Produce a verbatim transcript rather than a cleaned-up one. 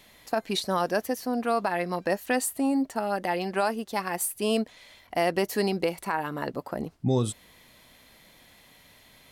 و پیشنهاداتتون رو برای ما بفرستین تا در این راهی که هستیم بتونیم بهتر عمل بکنیم. موضوع